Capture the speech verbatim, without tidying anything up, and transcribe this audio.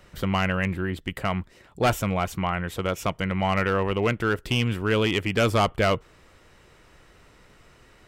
some minor injuries become less and less minor, so that's something to monitor over the winter if teams really, if he does opt out,